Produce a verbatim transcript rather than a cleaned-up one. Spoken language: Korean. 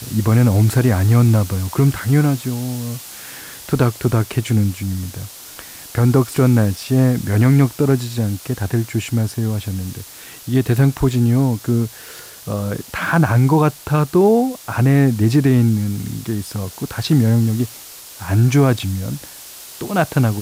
이번엔 엄살이 아니었나 봐요. 그럼 당연하죠. 토닥토닥 해주는 중입니다. 변덕스런 날씨에 면역력 떨어지지 않게 다들 조심하세요 하셨는데, 이게 대상포진이요. 그, 어, 다 난 것 같아도 안에 내재되어 있는 게 있어갖고 다시 면역력이 안 좋아지면 또 나타나고